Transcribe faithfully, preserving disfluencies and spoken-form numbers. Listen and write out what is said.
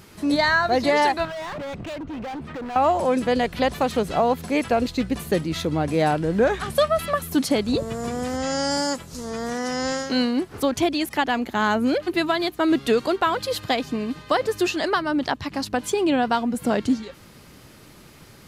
Ja, hab ich der, schon gemerkt. Der kennt die ganz genau und wenn der Klettverschluss aufgeht, dann stibitzt er die schon mal gerne, ne? Ach so, was machst du, Teddy? Mhm. So, Teddy ist gerade am Grasen und wir wollen jetzt mal mit Dirk und Bounty sprechen. Wolltest du schon immer mal mit Alpakas spazieren gehen oder warum bist du heute hier?